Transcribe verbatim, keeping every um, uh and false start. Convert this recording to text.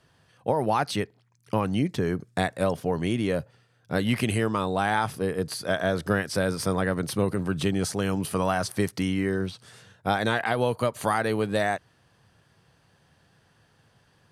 or watch it on YouTube at L four Media. Uh, you can hear my laugh. It's, as Grant says, it sounds like I've been smoking Virginia Slims for the last fifty years. Uh, and I, I woke up Friday with that.